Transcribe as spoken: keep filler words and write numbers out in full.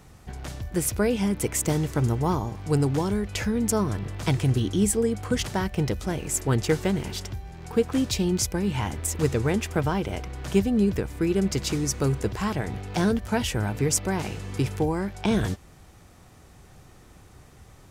The spray heads extend from the wall when the water turns on and can be easily pushed back into place once you're finished. Quickly change spray heads with the wrench provided, giving you the freedom to choose both the pattern and pressure of your spray before and